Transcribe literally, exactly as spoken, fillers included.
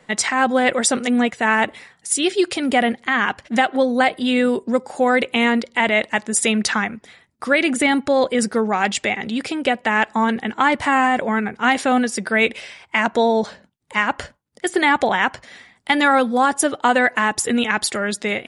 a tablet or something like that, see if you can get an app that will let you record and edit at the same time. Great example is GarageBand. You can get that on an iPad or on an iPhone. It's a great Apple app. It's an Apple app. And there are lots of other apps in the app stores. The